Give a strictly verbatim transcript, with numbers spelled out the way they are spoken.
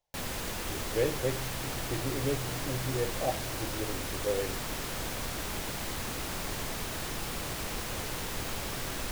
Quelltext ist für die Image U T F acht Kodierung zu verwenden.